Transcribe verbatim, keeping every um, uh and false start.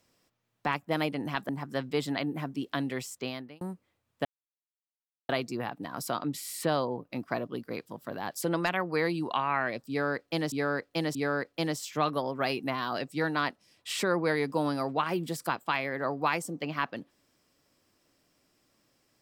back then I didn't have, didn't have the vision. I didn't have the understanding that, that I do have now. So I'm so incredibly grateful for that. So no matter where you are, if you're in a, you're in a, you're in a struggle right now, if you're not sure where you're going or why you just got fired or why something happened,